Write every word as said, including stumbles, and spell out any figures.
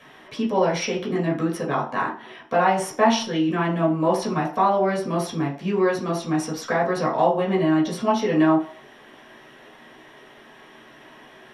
people are shaking in their boots about that. But I especially, you know, I know most of my followers, most of my viewers, most of my subscribers are all women, and I just want you to know